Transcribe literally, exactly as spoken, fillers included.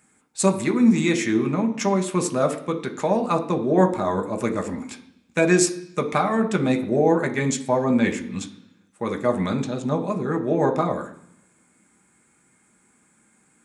So viewing the issue, no choice was left but to call out the war power of the government. That is, the power to make war against foreign nations, for the government has no other war power.